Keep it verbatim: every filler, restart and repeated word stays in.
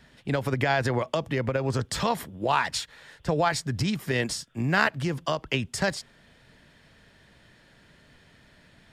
you know, for the guys that were up there. But it was a tough watch to watch the defense not give up a touch.